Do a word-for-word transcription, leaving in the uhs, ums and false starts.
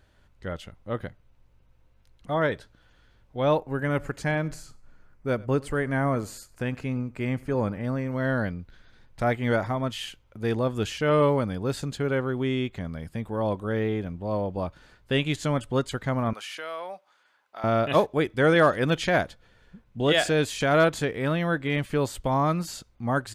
Gotcha. Okay. All right. Well, we're going to pretend that Blitz right now is thanking GameFuel and Alienware and talking about how much they love the show and they listen to it every week and they think we're all great and blah, blah, blah. Thank you so much, Blitz, for coming on the show. Uh, oh, wait, there they are in the chat. Blitz yeah. says, shout out to Alienware GameFuel Spawns, Mark